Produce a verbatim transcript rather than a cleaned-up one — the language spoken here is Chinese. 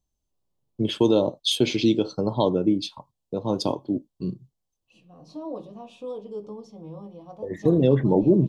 你说的确实是一个很好的立场，很好的角度，嗯，是吧？虽然我觉得他说的这个东西没问题哈，他本身讲的没有什么这个观点问